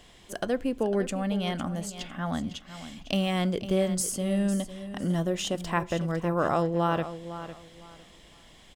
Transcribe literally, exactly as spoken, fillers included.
Other people were joining in on this challenge, and then soon another shift happened where there were a lot of